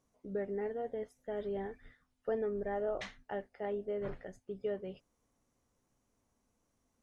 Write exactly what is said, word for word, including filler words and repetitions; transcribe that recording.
Bernardo de Sarriá fue nombrado alcaide del castillo de Jerez.